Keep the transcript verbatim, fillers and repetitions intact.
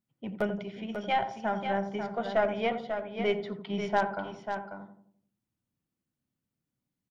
y Pontificia San Francisco Xavier de Chuquisaca.